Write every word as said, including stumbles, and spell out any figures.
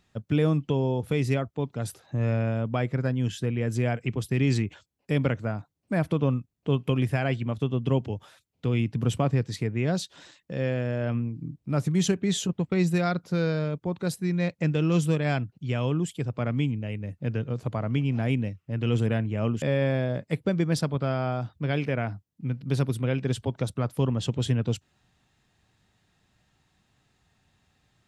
Πλέον το Face the Art Podcast ε, by cretanews dot gr υποστηρίζει έμπρακτα με αυτό τον, το, το λιθαράκι, με αυτόν τον τρόπο το, την προσπάθεια της σχεδίας. Ε, να θυμίσω επίσης ότι το Face the Art Podcast είναι εντελώς δωρεάν για όλους και θα παραμείνει να είναι, θα παραμείνει να είναι εντελώς δωρεάν για όλους. Ε, εκπέμπει μέσα από, τα μεγαλύτερα, μέσα από τις μεγαλύτερες podcast πλατφόρμες όπως είναι το